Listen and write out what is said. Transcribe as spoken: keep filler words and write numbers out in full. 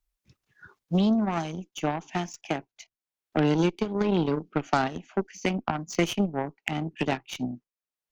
Meanwhile, Joff has kept a relatively low profile, focusing on session work and production.